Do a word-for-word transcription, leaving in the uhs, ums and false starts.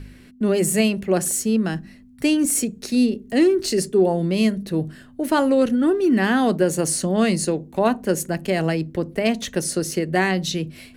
No exemplo acima, tem-se que, antes do aumento, o valor nominal das ações ou cotas daquela hipotética sociedade